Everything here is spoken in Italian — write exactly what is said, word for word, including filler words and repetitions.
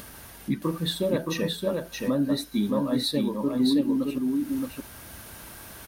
Il professore accetta, ma il destino ha in seguito per lui una soluzione.